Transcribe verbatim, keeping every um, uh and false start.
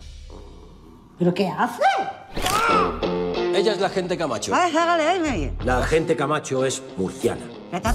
¿Pero qué hace? Ella es la agente Camacho. Ah, es la agente Camacho es murciana.